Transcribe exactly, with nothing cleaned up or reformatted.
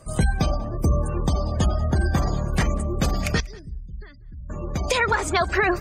There was no proof.